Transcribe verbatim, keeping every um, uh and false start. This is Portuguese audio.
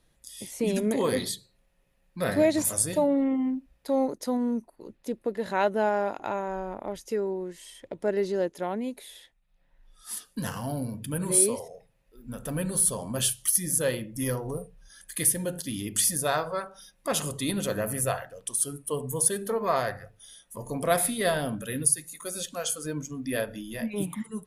E Sim, mas depois, não tu é? és Para assim fazer. tão, tão, tão tipo agarrada a- a- aos teus aparelhos eletrónicos Não, também não para isso? sou. Não, também não sou, mas precisei dele, fiquei sem bateria e precisava para as rotinas, olha, avisar, eu estou, estou- vou sair do trabalho, vou comprar fiambre e não sei que coisas que nós fazemos no dia a dia e Sim. como não